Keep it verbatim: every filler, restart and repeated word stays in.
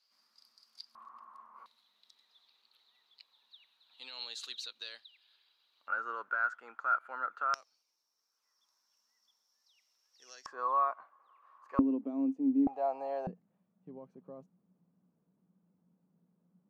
He normally sleeps up there on his little basking platform up top. He likes it a lot. It's got a little balancing beam down there that he walks across.